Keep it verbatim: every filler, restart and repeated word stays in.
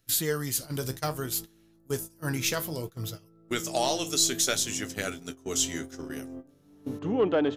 series Under the Covers with Ernie Sheffalo comes out. With all of the successes you've had in the course of your career. Du und deine